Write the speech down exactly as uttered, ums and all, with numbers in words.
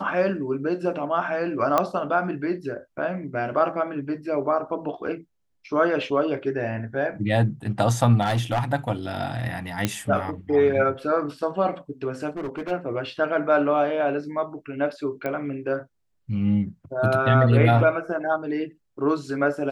حلو والبيتزا طعمها حلو. انا اصلا بعمل بيتزا فاهم يعني، بعرف اعمل البيتزا وبعرف اطبخ ايه شويه شويه كده يعني فاهم. بجد انت اصلا عايش لوحدك ولا يعني عايش لا مع كنت مع والدتك؟ بسبب السفر فكنت بسافر وكده، فبشتغل بقى اللي هو ايه لازم اطبخ لنفسي والكلام من ده. امم كنت بتعمل ايه فبقيت بقى بقى؟ مثلا اعمل ايه رز مثلا.